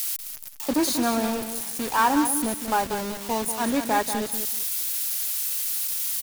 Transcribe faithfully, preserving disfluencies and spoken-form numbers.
Additionally, the Adam Smith Library holds undergraduate